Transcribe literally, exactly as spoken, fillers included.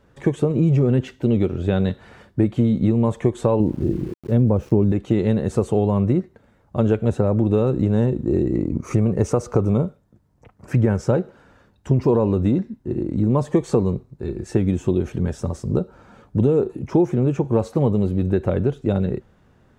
Köksal'ın iyice öne çıktığını görürüz. Yani belki Yılmaz Köksal en başroldeki en esası olan değil. Ancak mesela burada yine e, filmin esas kadını Figen Say, Tunç Oral'la değil, e, Yılmaz Köksal'ın e, sevgilisi oluyor film esnasında. Bu da çoğu filmde çok rastlamadığımız bir detaydır. Yani